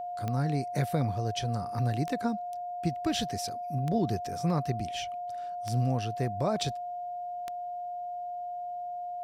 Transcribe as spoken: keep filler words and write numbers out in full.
каналі еф ем Галичина Аналітика. Підпишитеся, будете знати більше. Зможете бачити